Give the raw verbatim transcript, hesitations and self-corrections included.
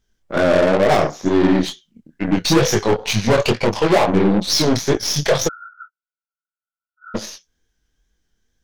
Euh, voilà, c'est le pire, c'est quand tu vois que quelqu'un te regarde, mais on- si on sait, si personne